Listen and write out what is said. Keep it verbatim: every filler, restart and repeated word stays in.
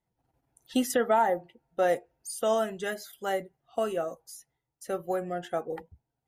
He survived, but Sol and Jess fled Hollyoaks to avoid more trouble.